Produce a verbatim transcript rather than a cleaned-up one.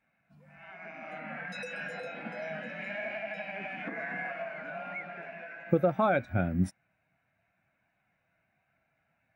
For the hired hands,